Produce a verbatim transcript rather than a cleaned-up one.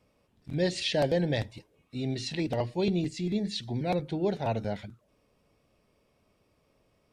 Mass Caɛban Mahdi yemmeslay-d ɣef wayen yettilin seg umnar n tewwurt ɣer daxel.